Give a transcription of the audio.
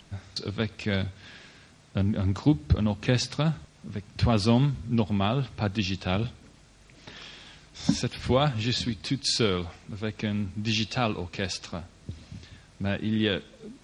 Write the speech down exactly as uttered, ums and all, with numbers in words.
avec euh, un, un groupe, un orchestre, avec trois hommes, normal, pas digital. Cette fois, je suis toute seule avec un digital orchestre. Mais il y a